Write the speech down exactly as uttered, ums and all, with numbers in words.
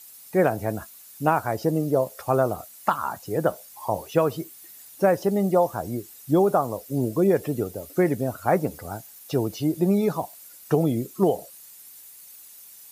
这两天呢，南海咸平礁传来了大捷的好消息，在咸平礁海域游荡了五个月之久的菲律宾海警船九七零一号终于落